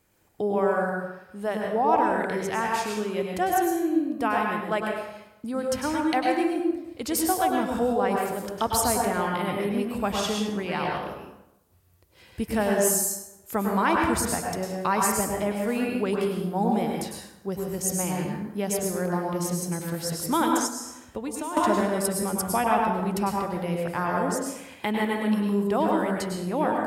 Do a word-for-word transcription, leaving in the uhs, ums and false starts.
or that water is actually a dozen diamonds. Like, you were telling everything. It just felt like my whole life flipped upside down, and it made me question reality. Because from my perspective, I spent every waking moment with this man. Yes, we were long distance in our first six months, but we saw each other in those six months quite often, and we talked every day for hours. And then when he moved over into New York,